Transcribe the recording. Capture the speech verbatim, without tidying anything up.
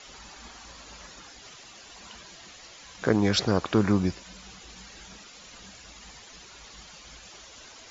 Конечно, а кто любит?